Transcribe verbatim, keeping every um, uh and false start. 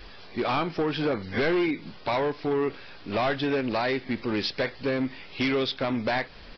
The armed forces are very powerful, larger than life. People respect them. Heroes come back.